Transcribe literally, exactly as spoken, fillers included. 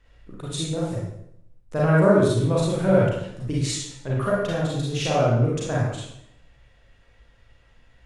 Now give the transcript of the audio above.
but could see nothing. Then I rose, and he must have heard the beast, and crept out into the shadow and looked about.